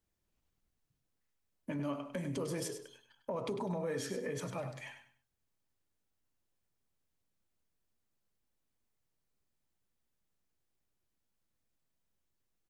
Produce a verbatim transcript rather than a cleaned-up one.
No, entonces, ¿o tú cómo ves esa parte?